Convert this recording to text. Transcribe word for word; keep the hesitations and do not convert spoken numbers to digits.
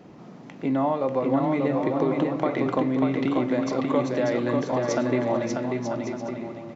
In all, about in one all, million people took part in community events across the island on Sunday morning.